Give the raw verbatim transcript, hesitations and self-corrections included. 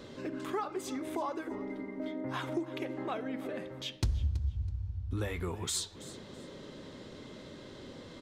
I promise you, Father, I will get my revenge. Legos.